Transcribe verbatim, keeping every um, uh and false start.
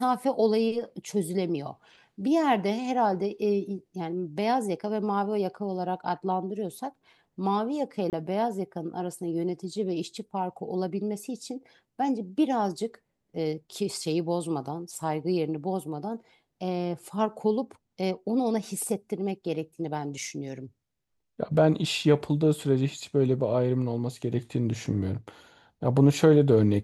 mesafe olayı çözülemiyor. Bir yerde herhalde e, yani beyaz yaka ve mavi yaka olarak adlandırıyorsak mavi yaka ile beyaz yakanın arasında yönetici ve işçi farkı olabilmesi için bence birazcık e, ki şeyi bozmadan, saygı yerini bozmadan e, fark olup e, onu ona hissettirmek gerektiğini ben düşünüyorum. Ya ben iş yapıldığı sürece hiç böyle bir ayrımın olması gerektiğini düşünmüyorum. Ya bunu şöyle de örnek